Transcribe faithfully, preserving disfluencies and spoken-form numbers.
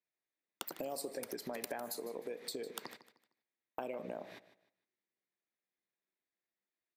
I also think this might bounce a little bit too. I don't know.